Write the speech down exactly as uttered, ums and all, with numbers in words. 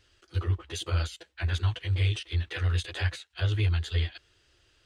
The group dispersed and has not engaged in terrorist attacks as vehemently